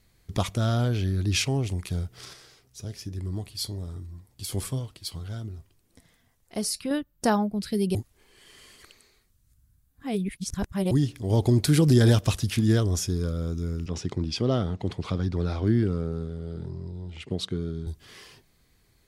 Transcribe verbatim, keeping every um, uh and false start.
le partage et l'échange. Donc, euh, c'est vrai que c'est des moments qui sont, euh, qui sont forts, qui sont agréables. Est-ce que tu as rencontré des galères ? Oui, on rencontre toujours des galères particulières dans ces, euh, de, dans ces conditions-là. Hein. Quand on travaille dans la rue, euh, je pense que